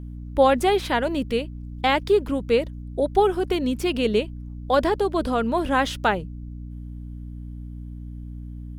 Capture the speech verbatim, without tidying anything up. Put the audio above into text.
পর্যায় সারণিতে একই গ্রুপের ওপর হতে নিচে গেলে অধাতব ধর্ম হ্রাস পায়।